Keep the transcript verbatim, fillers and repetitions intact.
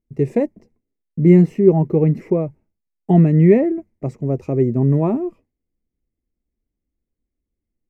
était faite. Bien sûr, encore une fois, en manuel, parce qu'on va travailler dans le noir.